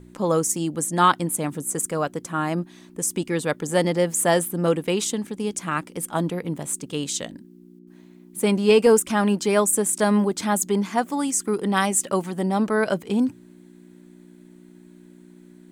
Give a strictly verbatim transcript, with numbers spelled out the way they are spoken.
Pelosi was not in San Francisco at the time. The Speaker's representative says the motivation for the attack is under investigation. San Diego's county jail system, which has been heavily scrutinized over the number of in